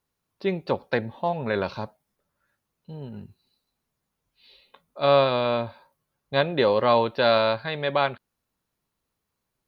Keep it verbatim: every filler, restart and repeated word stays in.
จิ้งจกเต็มห้องเลยเหรอครับ? อืม เอ่อ งั้นเดี๋ยวเราจะให้แม่บ้าน